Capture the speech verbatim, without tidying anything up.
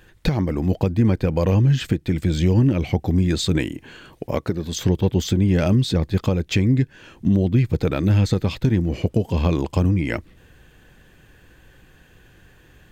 تعمل مقدمة برامج في التلفزيون الحكومي الصيني. وأكدت السلطات الصينية أمس اعتقال تشينغ، مضيفة أنها ستحترم حقوقها القانونية.